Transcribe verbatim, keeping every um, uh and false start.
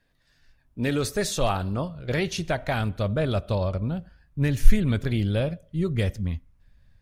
Nello stesso anno recita accanto a Bella Thorne nel film thriller You Get Me.